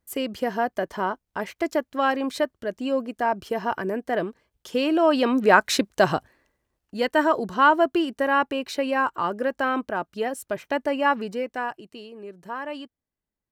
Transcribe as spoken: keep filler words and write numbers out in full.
सेभ्यः तथा अष्टचत्वारिंशत् प्रतियोगिताभ्यः अनन्तरं खेलोयं व्याक्षिप्तः, यतः उभावपि इतरापेक्षया आग्रतां प्राप्य स्पष्टतया विजेता इति निर्धारयितुं।